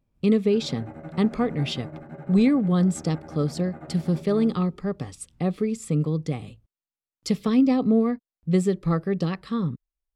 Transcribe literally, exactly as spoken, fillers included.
innovation, and partnership, we're one step closer to fulfilling our purpose every single day. To find out more, visit Parker dot com.